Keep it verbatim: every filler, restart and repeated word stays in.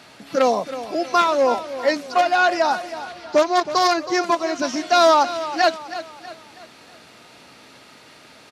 Un mago entró al área, tomó todo el tiempo que necesitaba. La...